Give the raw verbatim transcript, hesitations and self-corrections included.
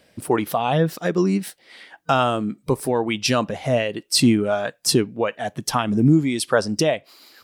forty-five, I believe, um, before we jump ahead to uh, to what at the time of the movie is present day.